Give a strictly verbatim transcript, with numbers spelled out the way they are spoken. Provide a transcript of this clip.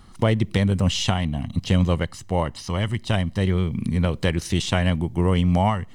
quite dependent on China in terms of export. So every time that you, you know, that you see China growing more,